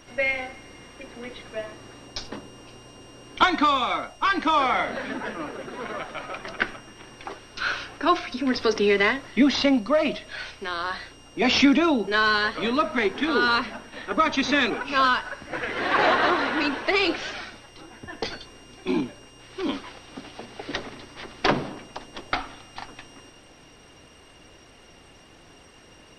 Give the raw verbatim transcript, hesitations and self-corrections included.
Bear, it's witchcraft. Encore! Encore! Gopher, you weren't supposed to hear that. You sing great. Nah. Yes, you do. Nah. You look great, too. Nah. I brought you a sandwich. Nah. Oh, I mean, thanks. Hmm.